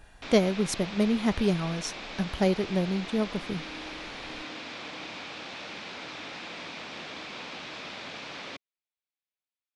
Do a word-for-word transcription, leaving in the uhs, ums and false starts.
There we spent many happy hours and played at learning geography.